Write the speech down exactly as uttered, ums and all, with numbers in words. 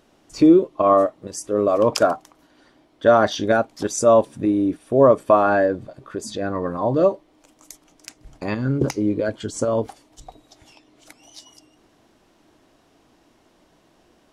two are Mister La Roca. Josh, you got yourself the four of five Cristiano Ronaldo. And you got yourself